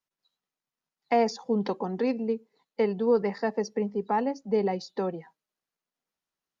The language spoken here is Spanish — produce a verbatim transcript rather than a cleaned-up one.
Es, junto con Ridley, el dúo de jefes principales de la historia.